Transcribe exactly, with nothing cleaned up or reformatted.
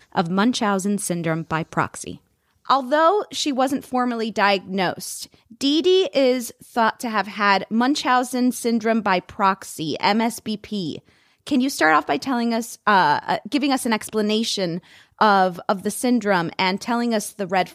of Munchausen syndrome by proxy. Although she wasn't formally diagnosed, Dee Dee is thought to have had Munchausen syndrome by proxy, M S B P. Can you start off by telling us, uh, uh, giving us an explanation of, of the syndrome and telling us the red